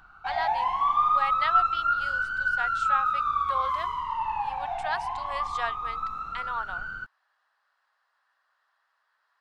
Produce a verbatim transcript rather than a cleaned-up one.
Aladdin, who had never been used to such traffic, told him he would trust to his judgment and honor.